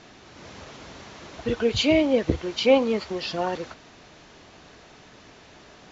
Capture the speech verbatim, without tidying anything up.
Приключения, приключения, смешарик.